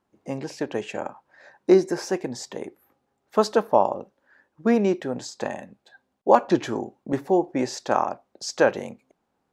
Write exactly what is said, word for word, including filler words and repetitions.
English literature is the second step. First of all, we need to understand what to do before we start studying